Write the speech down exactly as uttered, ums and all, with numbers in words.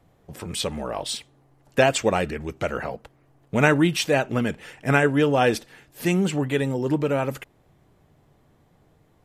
from somewhere else. That's what I did with BetterHelp. When I reached that limit and I realized things were getting a little bit out of